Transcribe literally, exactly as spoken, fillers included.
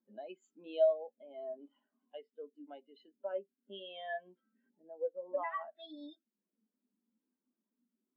a nice meal, and I still do my dishes by hand, and there was a but lot. Not me.